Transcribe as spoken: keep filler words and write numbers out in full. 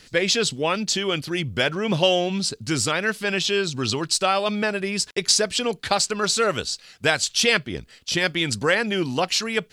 Spacious one, two, and three bedroom homes, designer finishes, resort-style amenities, exceptional customer service. That's Champion. Champion's brand new luxury